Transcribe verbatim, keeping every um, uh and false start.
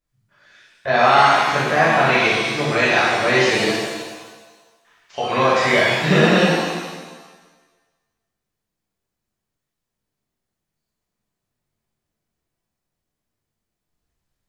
แต่ว่ามันแค่ตอนเด็กๆที่ผมเล่นอะผมไม่ได้ซื้อผมโหลดเถื่อน